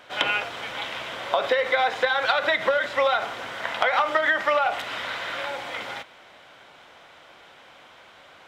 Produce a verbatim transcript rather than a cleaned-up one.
I'll take uh, Sam. I'll take Bergs for left. I got Umberger for left.